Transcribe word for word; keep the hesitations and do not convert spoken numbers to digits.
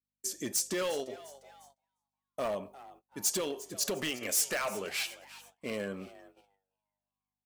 it's still um, it's still it's still being established, and